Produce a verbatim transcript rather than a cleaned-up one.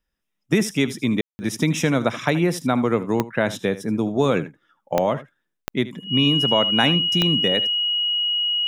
This gives India the distinction of the highest number of road crash deaths in the world, or it means about nineteen deaths